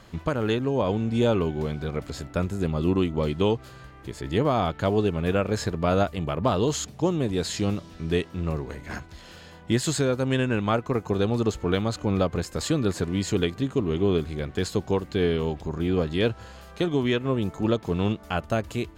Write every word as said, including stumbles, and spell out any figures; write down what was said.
en paralelo a un diálogo entre representantes de Maduro y Guaidó que se lleva a cabo de manera reservada en Barbados con mediación de Noruega. Y esto se da también en el marco, recordemos, de los problemas con la prestación del servicio eléctrico luego del gigantesco corte ocurrido ayer, que el gobierno vincula con un ataque